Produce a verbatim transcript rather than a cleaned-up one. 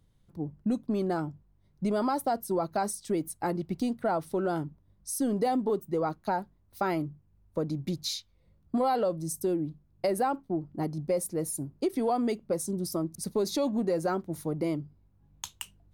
look me now. The mama start to waka straight and the pikin crowd follow am. Soon dem both dey waka fine for the beach. Moral of the story: example na the best lesson. If you wan make person do something, you suppose show good example for them.